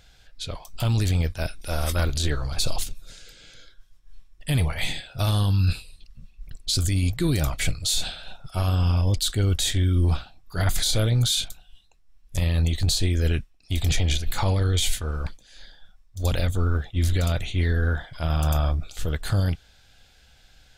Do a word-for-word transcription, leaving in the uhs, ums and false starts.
So I'm leaving it that uh, that at zero myself. Anyway, um, so the G U I options. Uh, let's go to graphic settings, and you can see that it you can change the colors for whatever you've got here uh, for the current